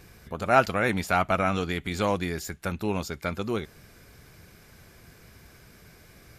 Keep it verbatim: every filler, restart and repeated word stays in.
Tra l'altro lei mi stava parlando di episodi del settantuno settantadue.